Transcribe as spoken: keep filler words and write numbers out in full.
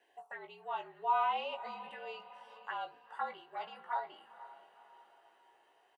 thirty-one. Why are you doing um, party? Why do you party?